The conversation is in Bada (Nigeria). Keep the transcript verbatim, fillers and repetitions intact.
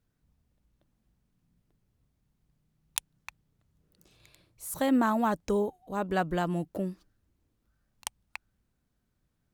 Sèkè ma wà tò wa blabla mukun.